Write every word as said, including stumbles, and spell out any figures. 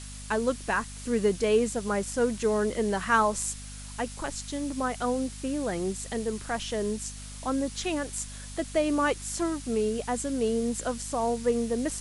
I looked back through the days of my sojourn in the house. I questioned my own feelings and impressions on the chance that they might serve me as a means of solving the mystery